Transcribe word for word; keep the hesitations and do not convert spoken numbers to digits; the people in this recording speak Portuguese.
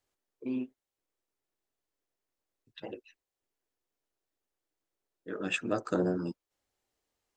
E, cara, eu acho bacana, né?